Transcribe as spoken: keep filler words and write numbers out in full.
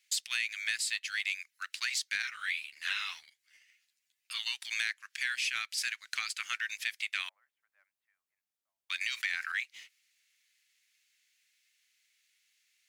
Displaying a message reading, replace battery now. A local Mac repair shop said it would cost one hundred fifty dollars for them to install a new battery.